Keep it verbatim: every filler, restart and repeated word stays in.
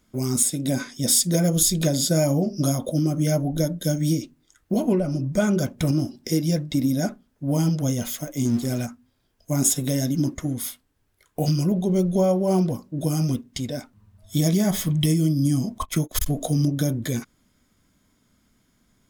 Wansega yasigala busigazaawo ng'akuuma bya bugagga bye. Wabula mu bbanga ttono eryaddirira Wambwa yafa enjala. Wansega yali mutuufu. Omulugube gwa Wambwa gwamwettira. Yali afuddeyo nnyo ku ky'okufuuka omugagga.